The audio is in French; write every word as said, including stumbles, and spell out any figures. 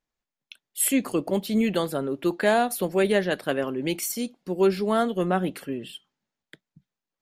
Sucre continue dans un autocar son voyage à travers le Mexique pour rejoindre Maricruz.